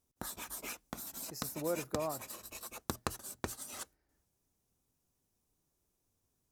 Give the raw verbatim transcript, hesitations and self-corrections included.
This is the word of God.